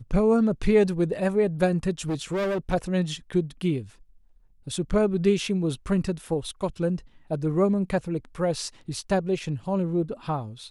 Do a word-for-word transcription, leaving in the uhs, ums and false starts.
The poem appeared with every advantage which royal patronage could give. A superb edition was printed for Scotland at the Roman Catholic Press established in Holyrood House.